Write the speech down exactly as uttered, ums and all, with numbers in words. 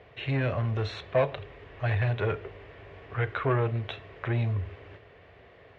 Here on this spot I had a recurrent dream.